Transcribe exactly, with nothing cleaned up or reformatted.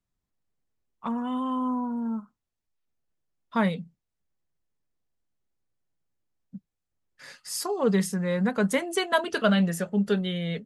ああ、はい。そうですね。なんか全然波とかないんですよ、本当に。